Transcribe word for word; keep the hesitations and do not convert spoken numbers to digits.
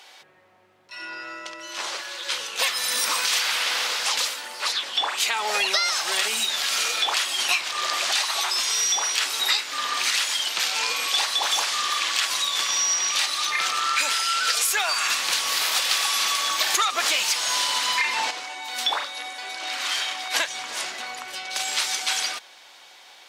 Cowering already? Propagate!